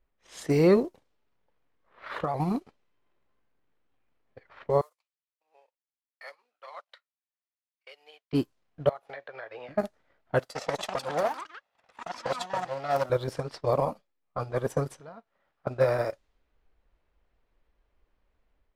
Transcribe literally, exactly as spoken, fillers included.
save from form dot net dot net அடிங்க. அடிச்சு search பண்ணுங்க. சர்ச் பண்ணீங்கன்னா அதில் ரிசல்ட்ஸ் வரும். அந்த ரிசல்ட்ஸில் அந்த